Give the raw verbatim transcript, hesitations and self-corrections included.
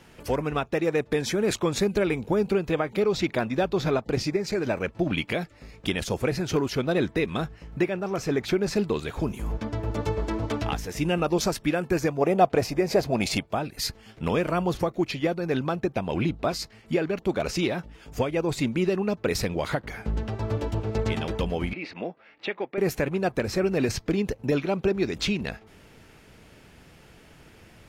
Foro en materia de pensiones concentra el encuentro entre banqueros y candidatos a la presidencia de la República, quienes ofrecen solucionar el tema de ganar las elecciones el dos de junio. Asesinan a dos aspirantes de Morena a presidencias municipales. Noé Ramos fue acuchillado en el Mante, Tamaulipas, y Alberto García fue hallado sin vida en una presa en Oaxaca. En automovilismo, Checo Pérez termina tercero en el sprint del Gran Premio de China.